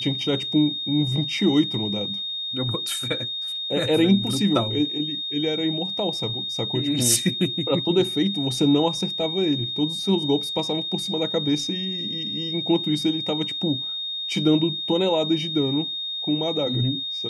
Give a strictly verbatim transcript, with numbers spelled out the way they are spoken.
tinha que tirar tipo um, um vinte e oito no dado. Eu boto fé. É- Era É impossível. brutal. Ele, ele, ele era imortal, sabe? Sacou? Tipo, pra todo Sim. efeito, você não acertava ele. Todos os seus golpes passavam por cima da cabeça e, e- e enquanto isso ele tava, tipo, te dando toneladas de dano com uma adaga. Uhum.